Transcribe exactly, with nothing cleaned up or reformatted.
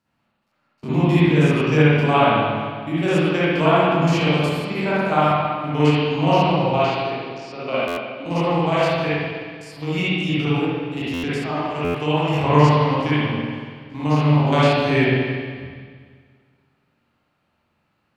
Тому Біблія завжди актуальна. Біблія завжди актуальна, тому що в цих картах можна побачити себе, можна побачити свої ідоли, які так само продиктовані хорошими мотивами. Ми можемо побачити